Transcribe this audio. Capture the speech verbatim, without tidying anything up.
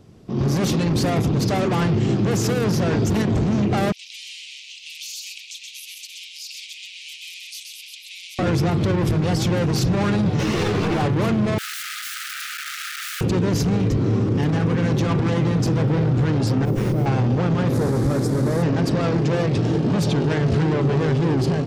Positioning himself in the start line. This is our tenth heat of cars left over from yesterday this morning. We got one more to this heat, and then we're going to jump right into the Grand Prix, and that's uh, one of my favorite parts of the day, and that's why we dragged Mister Grand Prix over here. He was